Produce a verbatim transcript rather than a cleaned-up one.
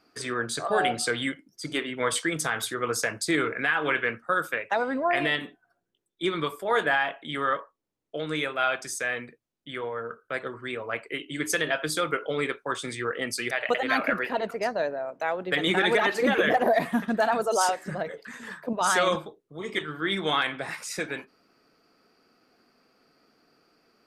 you were supporting, oh. so you to give you more screen time, so you're able to send two, and that would have been perfect. That would have been great. And then even before that, you were only allowed to send your like a reel, like it, you would send an episode, but only the portions you were in, so you had to but edit out everything. But then I could cut it together, though. That would even. Then you could cut it together. Then I was allowed to like combine. So we could rewind back to the